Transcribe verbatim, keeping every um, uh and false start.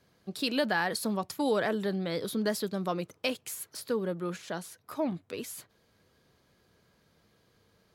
en kille där som var två år äldre än mig och som dessutom var mitt ex storebrorsas kompis.